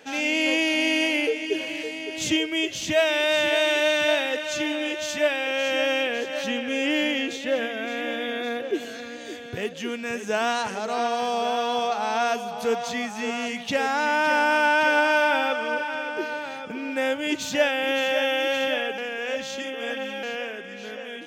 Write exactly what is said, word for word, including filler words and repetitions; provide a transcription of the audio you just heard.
چی میشه چی میشه چی میشه به جون زهرا از تو چیزی کم نمیشه